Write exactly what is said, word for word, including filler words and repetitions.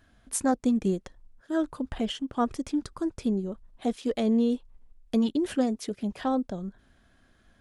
It's not indeed. Real compassion prompted him to continue. Have you any any influence you can count on?